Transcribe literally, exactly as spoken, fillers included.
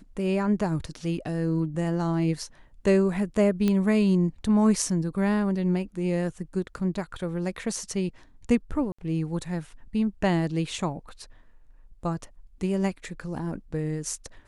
they undoubtedly owed their lives, though had there been rain to moisten the ground and make the earth a good conductor of electricity, they probably would have been badly shocked. But the electrical outburst